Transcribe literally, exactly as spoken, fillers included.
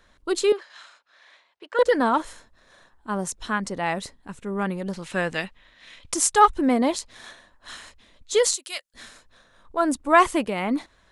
Would you be good enough," Alice panted out, after running a little further, "to stop a minute, just to get one's breath again?"